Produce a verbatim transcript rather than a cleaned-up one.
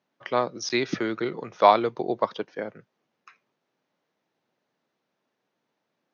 Adler, Seevögel und Wale beobachtet werden.